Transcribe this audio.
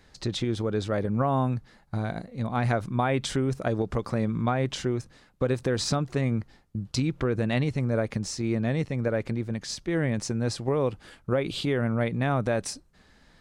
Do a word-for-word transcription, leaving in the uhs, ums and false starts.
to choose what is right and wrong. Uh, you know, I have my truth. I will proclaim my truth. But if there's something deeper than anything that I can see and anything that I can even experience in this world right here and right now, that's